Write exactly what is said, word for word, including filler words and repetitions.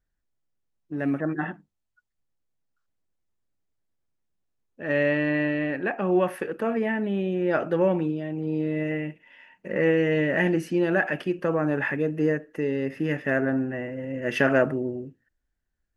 لما كان معاه. آه لا، هو في إطار يعني درامي يعني. آه آه، أهل سينا، لا أكيد طبعا الحاجات ديت آه، فيها فعلا آه، شغب